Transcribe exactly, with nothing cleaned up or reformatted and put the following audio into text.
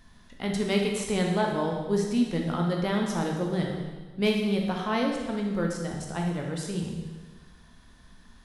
and to make it stand level was deepened on the downside of the limb, making it the highest hummingbird's nest I had ever seen.